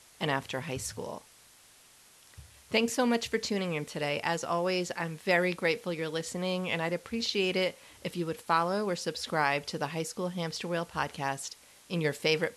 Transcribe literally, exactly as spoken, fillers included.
and after high school. Thanks so much for tuning in today. As always, I'm very grateful you're listening, and I'd appreciate it if you would follow or subscribe to the High School Hamster Wheel podcast in your favorite